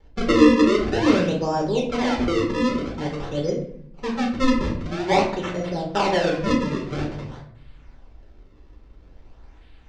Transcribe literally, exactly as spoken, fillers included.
In the Bible, as credit, what is the Bible?